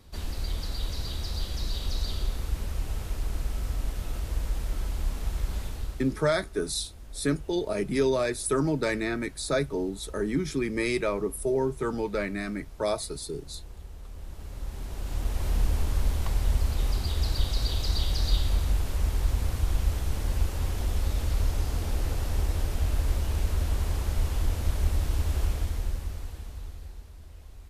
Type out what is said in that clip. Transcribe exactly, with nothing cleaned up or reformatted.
In practice, simple idealized thermodynamic cycles are usually made out of four thermodynamic processes.